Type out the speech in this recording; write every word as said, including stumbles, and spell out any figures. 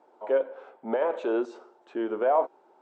matches to the valve.